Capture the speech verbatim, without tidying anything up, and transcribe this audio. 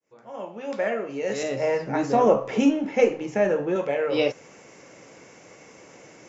Oh, wheelbarrow, yes. Yes, and I saw a pink pig beside the wheelbarrow. Yes.